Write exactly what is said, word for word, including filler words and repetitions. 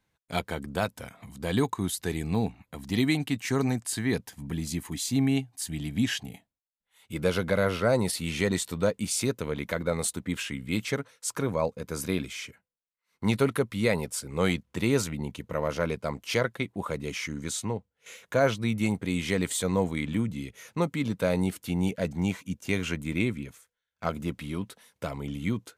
А когда-то, в далекую старину, в деревеньке Черный Цвет, вблизи Фусимии, цвели вишни. И даже горожане съезжались туда и сетовали, когда наступивший вечер скрывал это зрелище. Не только пьяницы, но и трезвенники провожали там чаркой уходящую весну. Каждый день приезжали все новые люди, но пили-то они в тени одних и тех же деревьев. А где пьют, там и льют.